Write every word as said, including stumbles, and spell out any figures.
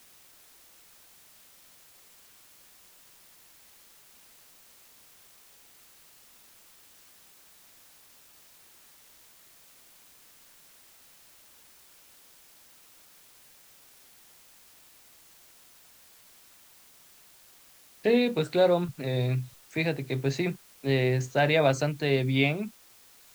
Sí, pues claro, eh, fíjate que pues sí, eh, estaría bastante bien